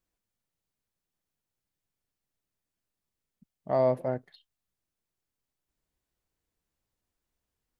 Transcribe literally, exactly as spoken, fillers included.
اه فاكر.